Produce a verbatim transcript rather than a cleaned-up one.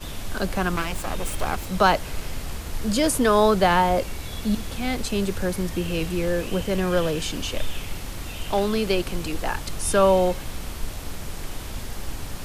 uh, kind of my side of stuff. But just know that you can't change a person's behavior within a relationship. Only they can do that. So